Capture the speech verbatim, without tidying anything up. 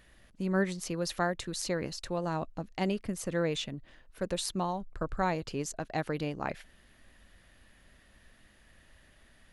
The emergency was far too serious to allow of any consideration for the small proprieties of everyday life.